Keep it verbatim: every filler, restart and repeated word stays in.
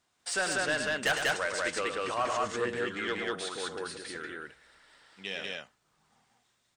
send, send, send death, death threats because, because God forbid your leaderboard score disappeared. Yeah. yeah.